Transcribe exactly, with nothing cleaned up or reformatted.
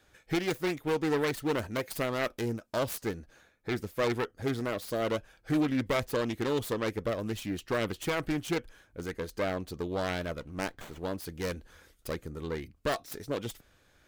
Who do you think will be the race winner next time out in Austin? Who's the favourite? Who's an outsider? Who will you bet on? You can also make a bet on this year's Drivers' Championship as it goes down to the wire now that Max has once again taken the lead. But it's not just